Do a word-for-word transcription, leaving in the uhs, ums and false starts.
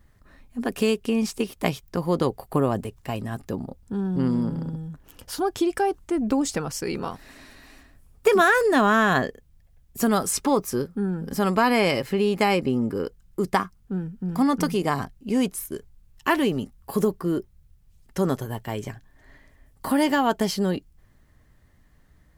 やっぱ経験してきた人ほど心はでっかいなって思う。うん、うん、その切り替えってどうしてます今？でもアンナはそのスポーツ、うん、そのバレエ、フリーダイビング、歌、うんうん、この時が唯一ある意味孤独との戦いじゃん。これが私の